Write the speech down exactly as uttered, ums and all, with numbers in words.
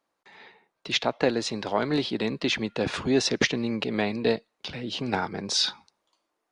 Die Stadtteile sind räumlich identisch mit der früher selbstständigen Gemeinde gleichen Namens.